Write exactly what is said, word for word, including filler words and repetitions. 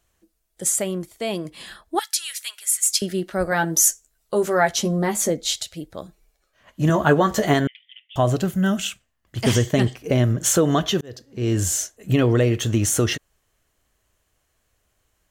the same thing. What do you think is this T V program's overarching message to people? You know, I want to end on a positive note, because I think um, so much of it is, you know, related to these social